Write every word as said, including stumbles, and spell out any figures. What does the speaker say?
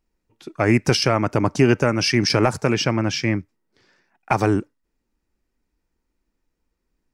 היית שם, אתה מכיר את האנשים, שלחת לשם אנשים, אבל